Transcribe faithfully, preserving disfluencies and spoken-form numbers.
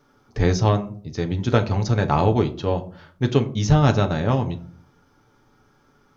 대선, 이제 민주당 경선에 나오고 있죠. 근데 좀 이상하잖아요. 민-